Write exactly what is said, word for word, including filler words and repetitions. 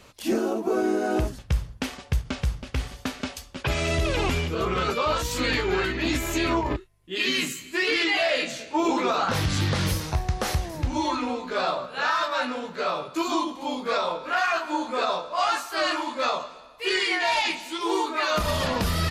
Your world. Dobrodošli u emisiju Iz Teenage ugla. Bun ugao, ravan ugao, tup ugao, prav ugao, oštar ugao, Teenage ugao.